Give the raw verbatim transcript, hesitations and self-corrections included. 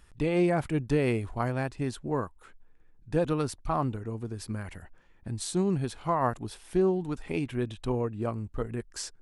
Day after day, while at his work, Daedalus pondered over this matter, and soon his heart was filled with hatred toward young Perdix.